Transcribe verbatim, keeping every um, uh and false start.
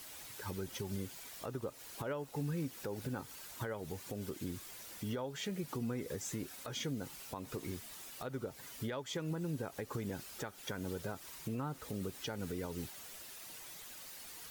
ꯊꯥꯕꯜ ꯆꯣꯡꯉꯤ ꯑꯗꯨꯒ ꯍꯔꯥꯎ ꯀꯨꯝꯍꯩ ꯇꯧꯗꯨꯅ ꯍꯔꯥꯎꯕ ꯐꯣꯡꯗꯣꯛꯏ꯫ ꯌꯥꯎꯁꯪꯒꯤ ꯀꯨꯝꯍꯩ ꯑꯁꯤ ꯑꯁꯨꯝꯅ ꯄꯥꯡꯊꯣꯛꯏ꯫ ꯑꯗꯨꯒ ꯌꯥꯎꯁꯪ ꯃꯅꯨꯡꯗ ꯑꯩꯈꯣꯏꯅ ꯆꯥꯛ ꯆꯥꯅꯕꯗ ꯉꯥ ꯊꯣꯡꯕ ꯆꯥꯅꯕ ꯌꯥꯎꯏ꯫